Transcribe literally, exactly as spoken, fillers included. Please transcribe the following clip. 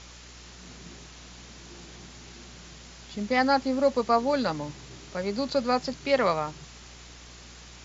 Чемпионат Европы по вольному поведутся двадцать первого.